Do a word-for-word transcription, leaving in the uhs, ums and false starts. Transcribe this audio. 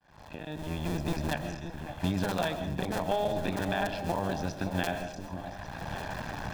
and you use these nets. These are like bigger holes, bigger mesh, more resistant nets.